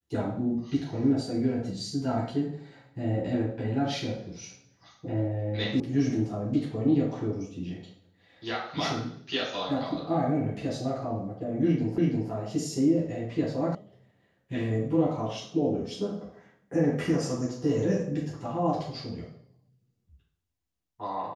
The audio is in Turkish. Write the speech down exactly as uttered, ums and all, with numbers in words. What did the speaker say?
Ya, bu Bitcoin mesela yöneticisi der ki, eee, "Evet beyler, şey yapıyoruz, eee, Ne? yüz bin tane Bitcoin'i yakıyoruz." diyecek. Yakmak, Düşün. piyasadan Ya, pi kaldırmak. aynen öyle, piyasadan kaldırmak. Yani yüz bin yüz bin tane hisseyi, eee, piyasadan eee, buna karşılık ne oluyor işte? Eee, piyasadaki değeri bir tık daha artmış oluyor. A!